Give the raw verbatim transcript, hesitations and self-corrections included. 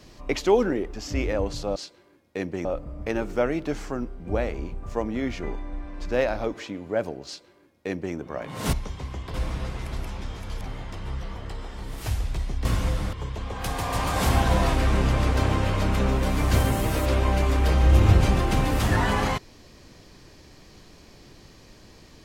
Extraordinary to see Elsa in being uh, in a very different way from usual. Today I hope she revels in being the bride.